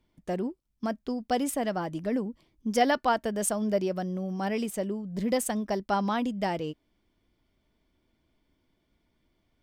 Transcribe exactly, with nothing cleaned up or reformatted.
ತರು ಮತ್ತು ಪರಿಸರವಾದಿಗಳು ಜಲಪಾತದ ಸೌಂದರ್ಯವನ್ನು ಮರಳಿಸಲು ದೃಢಸಂಕಲ್ಪ ಮಾಡಿದ್ದಾರೆ.